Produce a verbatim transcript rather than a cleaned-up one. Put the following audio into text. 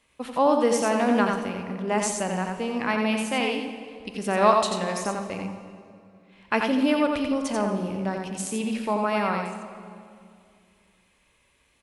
Of all this I know nothing, and less than nothing I may say, because I ought to know something. I can hear what people tell me, and I can see before my eyes.